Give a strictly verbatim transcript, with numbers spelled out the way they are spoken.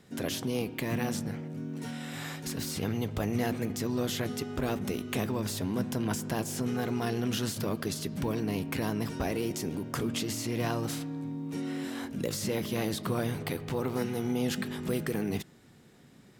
Страшнее гораздо. Совсем непонятно, где ложь, а где правда. И как во всем этом остаться нормальным. Жестокости, боль на экранах по рейтингу круче сериалов. Для всех я изгой, как порванный мишка, выигранный.